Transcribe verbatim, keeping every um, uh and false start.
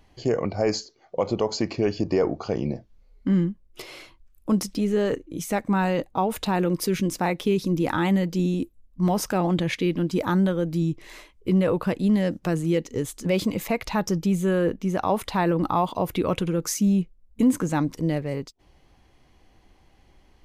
und heißt Orthodoxe Kirche der Ukraine. Mhm. Und diese, ich sag mal, Aufteilung zwischen zwei Kirchen, die eine, die Moskau untersteht und die andere, die in der Ukraine basiert ist. Welchen Effekt hatte diese, diese Aufteilung auch auf die Orthodoxie insgesamt in der Welt?